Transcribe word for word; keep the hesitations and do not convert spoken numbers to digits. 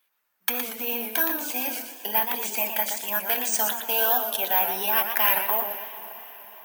Desde entonces, la presentación del sorteo quedaría a cargo